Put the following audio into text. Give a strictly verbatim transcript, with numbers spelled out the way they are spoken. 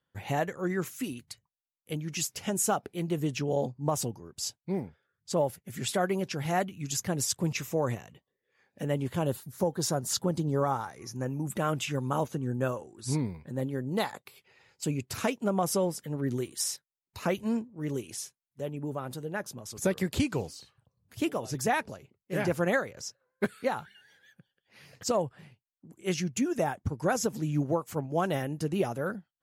head or your feet, and you just tense up individual muscle groups. Mm. So if, if you're starting at your head, you just kind of squint your forehead, and then you kind of focus on squinting your eyes, and then move down to your mouth and your nose, mm. and then your neck. So you tighten the muscles and release. Tighten, release. Then you move on to the next muscle It's group. Like your Kegels. Kegels, exactly, in yeah. different areas. Yeah. So as you do that progressively, you work from one end to the other.